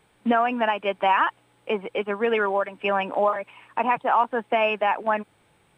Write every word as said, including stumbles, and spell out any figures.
knowing that I did that is, is a really rewarding feeling. Or I'd have to also say that when